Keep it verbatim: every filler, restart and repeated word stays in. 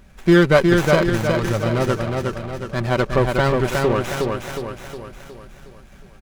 Fear that fear that was of another, another, another, and had a profound source.